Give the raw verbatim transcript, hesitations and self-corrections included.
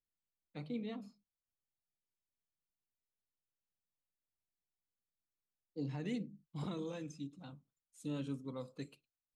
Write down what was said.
أكيد يعني. الحديد والله نسيتها، بس ماشي اصبر افتكر.